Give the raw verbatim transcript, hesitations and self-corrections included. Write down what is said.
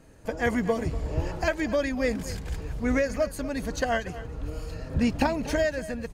For everybody. Everybody wins. We raise lots of money for charity. The town traders and the